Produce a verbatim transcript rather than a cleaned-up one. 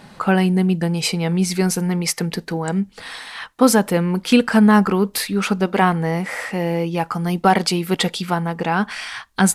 kolejnymi doniesieniami związanymi z tym tytułem. Poza tym kilka nagród już odebranych jako najbardziej wyczekiwana gra, a